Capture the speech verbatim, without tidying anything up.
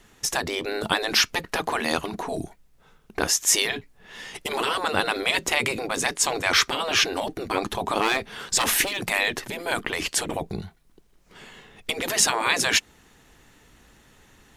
es hat eben einen spektakulären Coup. Das Ziel? Im Rahmen einer mehrtägigen Besetzung der spanischen Notenbankdruckerei so viel Geld wie möglich zu drucken. In gewisser Weise